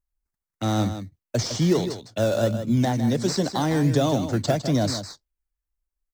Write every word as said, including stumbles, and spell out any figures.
um, a shield, a, a magnificent iron dome protecting us